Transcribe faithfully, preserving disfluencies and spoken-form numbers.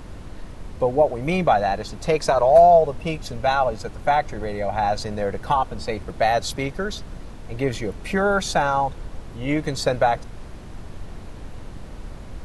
But what we mean by that is it takes out all the peaks and valleys that the factory radio has in there to compensate for bad speakers and gives you a pure sound you can send back to